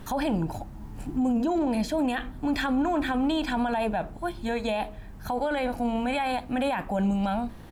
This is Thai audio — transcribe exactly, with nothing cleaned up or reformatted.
เขาเห็นมึงยุ่งไงช่วงเนี้ยมึงทำนู่นทำนี่ทำอะไรแบบโอ้ยเยอะแยะเขาก็เลยคงไม่ได้ไม่ได้อยากกวนมึงมั้ง